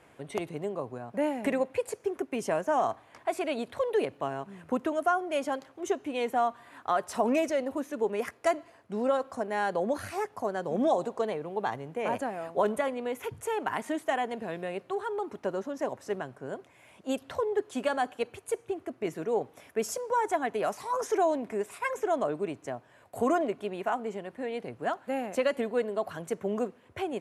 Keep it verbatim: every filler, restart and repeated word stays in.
연출이 되는 거고요. 네. 그리고 피치 핑크빛이어서 사실은 이 톤도 예뻐요. 음. 보통은 파운데이션 홈쇼핑에서 어, 정해져 있는 호스 보면 약간 누렇거나 너무 하얗거나 너무 어둡거나 이런 거 많은데 맞아요. 원장님을 색채 마술사라는 별명이 또 한 번 붙어도 손색 없을 만큼 이 톤도 기가 막히게 피치 핑크빛으로 왜 신부 화장할 때 여성스러운 그 사랑스러운 얼굴 있죠. 그런 느낌이 이 파운데이션으로 표현이 되고요. 네. 제가 들고 있는 건 광채 봉급 펜이